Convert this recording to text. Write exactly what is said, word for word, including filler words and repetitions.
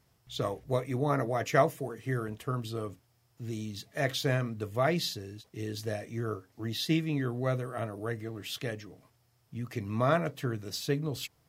So what you want to watch out for here in terms of these X M devices is that you're receiving your weather on a regular schedule. You can monitor the signal